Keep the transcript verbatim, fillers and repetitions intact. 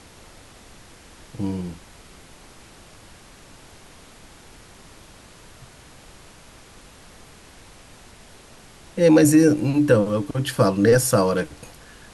Hum. É, mas e- então, é o que eu te falo, nessa hora.